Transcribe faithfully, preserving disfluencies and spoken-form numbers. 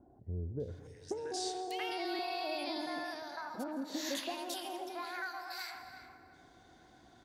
is this. Is this.